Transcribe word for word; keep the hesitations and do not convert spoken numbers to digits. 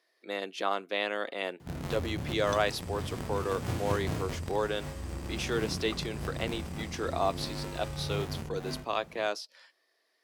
man John Vanner and W P R I sports reporter Maury Hirsch-Gordon. Be sure to stay tuned for any future off-season episodes for this podcast.